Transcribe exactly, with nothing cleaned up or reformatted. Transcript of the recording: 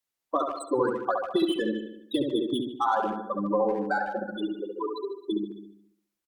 but the storage partition simply keeps items from rolling back into the